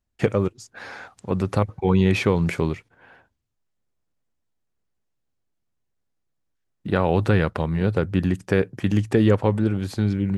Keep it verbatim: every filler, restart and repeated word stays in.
Alırız. O da tam Konya işi olmuş olur. Ya o da yapamıyor da birlikte birlikte yapabilir misiniz